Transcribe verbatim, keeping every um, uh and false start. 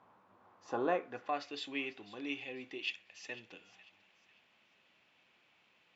Select the fastest way to Malay Heritage Centre.